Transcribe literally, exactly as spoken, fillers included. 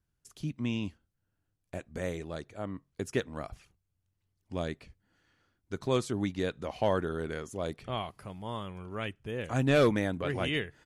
keep me at bay. Like, I'm, it's getting rough. Like, the closer we get, the harder it is. Like, oh, come on, we're right there. I know, man, but we're like, here.